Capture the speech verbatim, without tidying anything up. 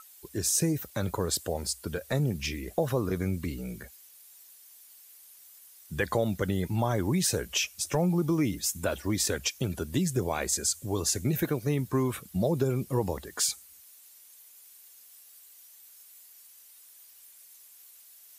is safe and corresponds to the energy of a living being. The company MyResearch strongly believes that research into these devices will significantly improve modern robotics.